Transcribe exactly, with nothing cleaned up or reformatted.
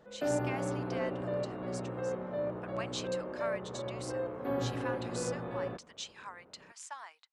She scarcely dared look at her mistress, but when she took courage to do so, she found her so white that she hurried to her side.